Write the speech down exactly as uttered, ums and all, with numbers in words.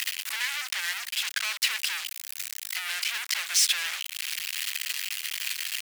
When I was born, he called Turkey and made him tell the story.